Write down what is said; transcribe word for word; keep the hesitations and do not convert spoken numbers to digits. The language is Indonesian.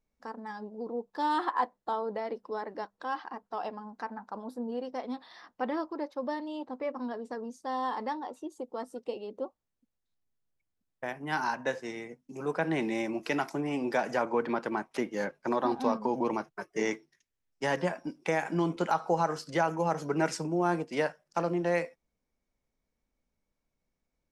Karena guru kah, atau dari keluarga kah, atau emang karena kamu sendiri kayaknya, "Padahal aku udah coba nih, tapi emang nggak bisa-bisa." Ada nggak sih situasi kayak gitu? Kayaknya ada sih. Dulu kan ini, mungkin aku nih nggak jago di matematik ya. Kan orang tua aku Mhm. guru matematik. Ya dia kayak nuntut aku harus jago, harus benar semua gitu ya. Kalau nilai